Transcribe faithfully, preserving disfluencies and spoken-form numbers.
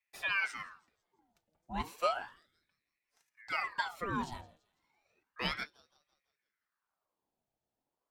Within. Don't be frozen. Ready?